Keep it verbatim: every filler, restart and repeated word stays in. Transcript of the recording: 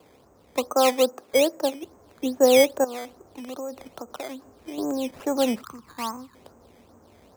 Пока вот это, из-за этого вроде пока ничего не случалось.